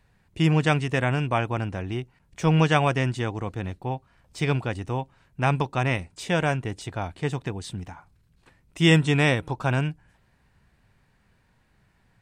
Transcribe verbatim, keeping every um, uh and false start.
비무장지대라는 말과는 달리 중무장화된 지역으로 변했고 지금까지도 남북 간의 치열한 대치가 계속되고 있습니다. 디엠지 내 북한은